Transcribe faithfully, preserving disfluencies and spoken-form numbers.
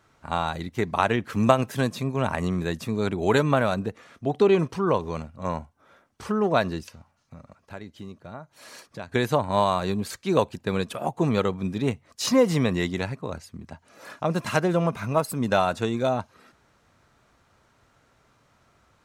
아, 이렇게 말을 금방 트는 친구는 아닙니다. 이 친구가 그리고 오랜만에 왔는데 목도리는 풀러 그거는. 어. 풀로가 앉아 있어. 어, 다리 기니까. 자, 그래서 어, 요즘 습기가 없기 때문에 조금 여러분들이 친해지면 얘기를 할 것 같습니다. 아무튼 다들 정말 반갑습니다. 저희가